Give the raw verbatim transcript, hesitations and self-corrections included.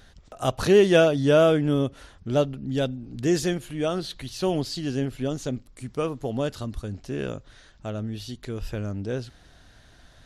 Après, il y a, y a une, là, il y a des influences qui sont aussi des influences qui peuvent pour moi être empruntées à la musique finlandaise.